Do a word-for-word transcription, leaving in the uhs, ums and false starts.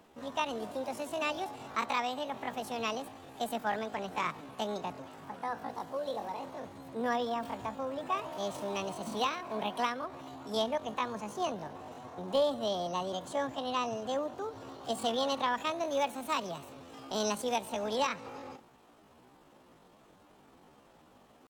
En distintos escenarios a través de los profesionales que se formen con esta tecnicatura. ¿Faltaba oferta pública para esto? No había oferta pública, es una necesidad, un reclamo, y es lo que estamos haciendo desde la Dirección General de U T U, que se viene trabajando en diversas áreas, en la ciberseguridad,